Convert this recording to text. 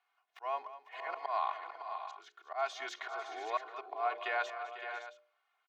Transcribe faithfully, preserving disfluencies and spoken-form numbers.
From Panama, this is Gracias Kurt. Love the podcast.